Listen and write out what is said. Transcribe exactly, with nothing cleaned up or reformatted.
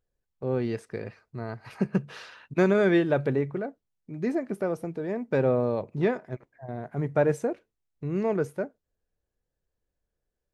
Uy, es que, no. No, no me vi la película. Dicen que está bastante bien, pero yo, a, a mi parecer, no lo está.